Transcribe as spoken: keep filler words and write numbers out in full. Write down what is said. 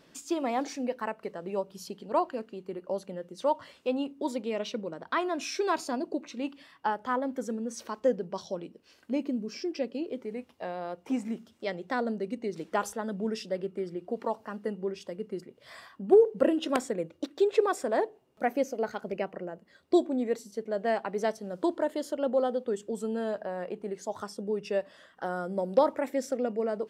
Sistema ham shunga qarab ketadi, yoki sekinroq yoki ozgina tezroq, ya'ni o'ziga yarasha bo'ladi. Aynan shu narsani ko'pchilik ta'lim tizimini sifati deb baholaydi. Lekin bu shunchaki aytaylik tezlik, ya'ni ta'limdagi tezlik, darslarni bo'lishidagi tezlik, ko'proq kontent bo'lishidagi tezlik. Bu birinchi masala edi. Ikkinchi masala professorlar haqida gapiriladi. Top universitetlarda обязательно top professorlar bo'ladi, to есть o'zini aytaylik sohasi bo'yicha nomdor professorlar bo'ladi.